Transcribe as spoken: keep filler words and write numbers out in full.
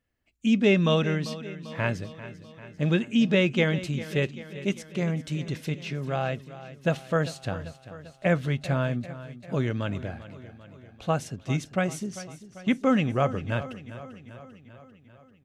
eBay Motors has it. And with eBay Guaranteed Fit, it's guaranteed to fit your ride the first time, every time, or your money back. Plus, at these prices, you're burning rubber, not